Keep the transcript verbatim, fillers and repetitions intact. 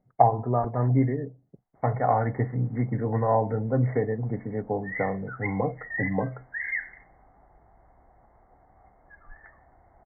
algılardan biri sanki ağrı kesici gibi bunu aldığında bir şeylerin geçecek olacağını ummak, ummak.